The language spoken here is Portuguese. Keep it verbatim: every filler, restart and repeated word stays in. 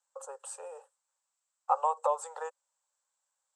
aí pra você anotar os ingredientes.